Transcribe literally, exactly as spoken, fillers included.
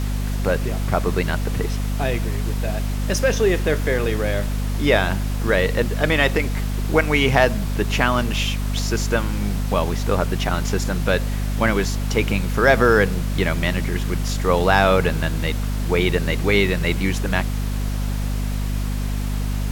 but yeah. probably not the pace. I agree with that, especially if they're fairly rare. Yeah, right. And I mean, I think when we had the challenge system, well, we still have the challenge system, but when it was taking forever and, you know, managers would stroll out and then they'd wait and they'd wait and they'd use the Mac